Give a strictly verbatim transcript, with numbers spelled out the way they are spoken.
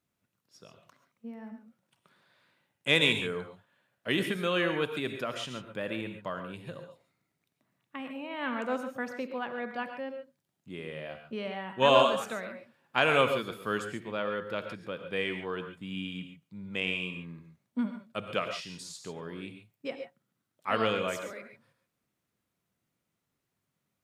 So. Yeah. Anywho, are you familiar with the abduction of Betty and Barney Hill? I am. Are those the first people that were abducted? Yeah. Yeah. Well, I love this story. I don't know if they're the first people that were abducted, but they were the main mm-hmm. abduction story. Yeah. I really like it.